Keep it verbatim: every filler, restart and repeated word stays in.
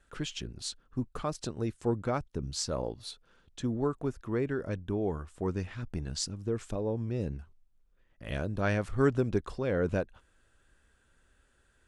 Christians who constantly forgot themselves to work with greater ardor for the happiness of their fellow men. And I have heard them declare that